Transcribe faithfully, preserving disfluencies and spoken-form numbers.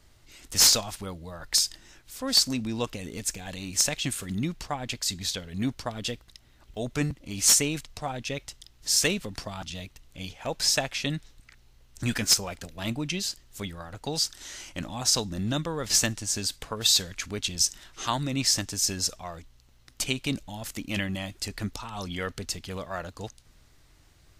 This software works. Firstly, we look at it. It's got a section for new projects. You can start a new project, open a saved project, save a project, a help section. You can select the languages for your articles, and also the number of sentences per search, which is how many sentences are taken off the internet to compile your particular article.